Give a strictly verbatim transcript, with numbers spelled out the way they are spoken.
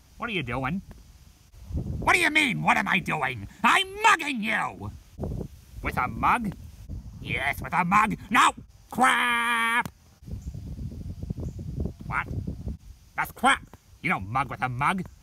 What are you doing? What do you mean, what am I doing? I'm mugging you! With a mug? Yes, with a mug. No! Crap! What? That's crap! You don't mug with a mug.